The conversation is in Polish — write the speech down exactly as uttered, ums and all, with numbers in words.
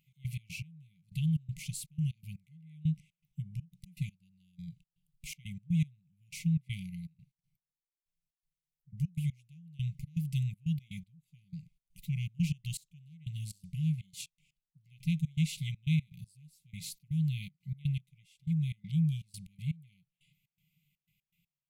i wierzenia w daną przez Pana Ewangelię Bóg powiada nam: przyjmuję waszą wiarę. Bóg już dał nam prawdę wody i ducha, która może doskonale nas zbawić, dlatego jeśli my ze swojej strony nie nakreślimy linii zbawienia,